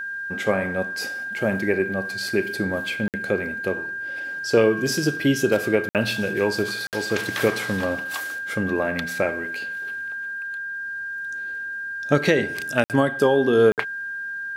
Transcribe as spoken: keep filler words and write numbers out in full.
and trying not trying to get it not to slip too much when you're cutting it double. So this is a piece that I forgot to mention, that you also also have to cut from a, from the lining fabric. Okay, I've marked all the